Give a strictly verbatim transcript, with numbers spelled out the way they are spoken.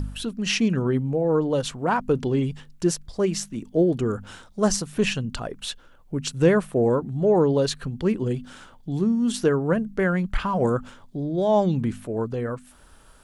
of machinery more or less rapidly displace the older, less efficient types, which therefore, more or less completely, lose their rent-bearing power long before they are